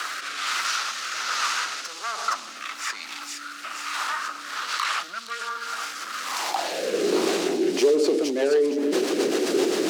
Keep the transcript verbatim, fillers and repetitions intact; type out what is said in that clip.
The welcome theme. Remember Joseph and Mary?